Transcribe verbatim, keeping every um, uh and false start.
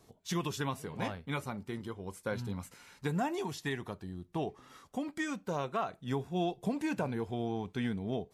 仕事してますよね、はい、皆さんに天気予報をお伝えしています、うん、じゃあ何をしているかというと、コンピューターが予報コンピューターの予報というのを